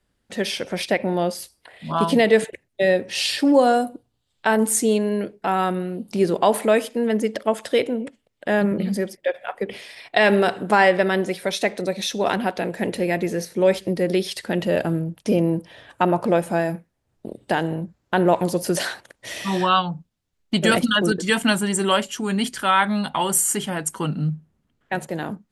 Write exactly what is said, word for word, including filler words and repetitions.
Tisch verstecken muss. Die Wow. Kinder dürfen äh, Schuhe anziehen, ähm, die so aufleuchten, wenn sie drauf treten. Ähm, ich weiß Mhm. nicht, ob es die dürfen abgibt. Ähm, weil wenn man sich versteckt und solche Schuhe anhat, dann könnte ja dieses leuchtende Licht könnte ähm, den Amokläufer dann anlocken sozusagen. Oh, wow. Die Schon dürfen echt also, cool. die dürfen also diese Leuchtschuhe nicht tragen aus Sicherheitsgründen. Ganz genau.